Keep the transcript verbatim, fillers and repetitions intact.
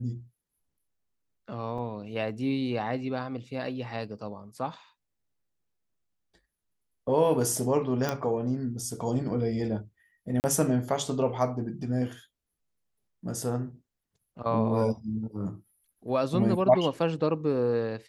دي. اه يعني دي عادي بقى اعمل فيها اي حاجة طبعا، صح؟ اه بس برضه ليها قوانين، بس قوانين قليلة. يعني مثلا ما ينفعش تضرب حد بالدماغ مثلا. اه و... اه. وما واظن برضو ما ينفعش. فيهاش ضرب